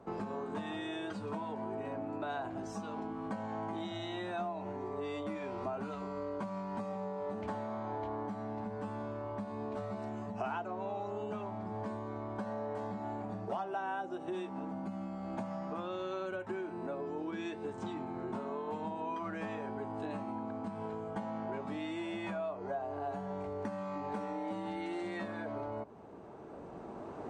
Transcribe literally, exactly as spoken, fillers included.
All is all in my soul. Yeah, only you, my love. I don't know what lies ahead, but I do know with you, Lord, everything will be alright.